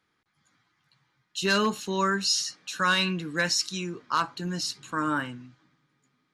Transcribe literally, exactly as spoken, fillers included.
Joe Force trying to rescue Optimus Prime.